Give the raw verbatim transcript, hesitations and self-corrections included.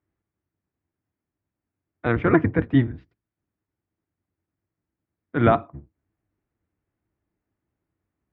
انا مش هقول لك الترتيب بس. لا.